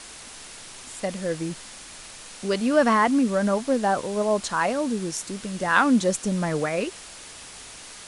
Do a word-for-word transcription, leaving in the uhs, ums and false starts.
said Hervey. "Would you have had me run over that little child who was stooping down just in my way?"